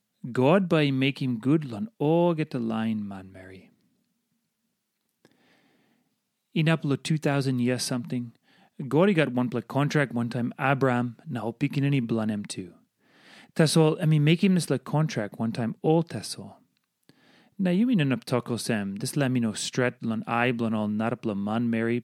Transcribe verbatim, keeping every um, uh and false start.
God by making good lan óget a line man Mary. In Apple two thousand years something, God got one play contract one time Abraham now picking any blan him too. Tasol I mean make him this like contract one time all tasol. Now you mean an up toko sem, this let me know stret lan I blan all not up man Mary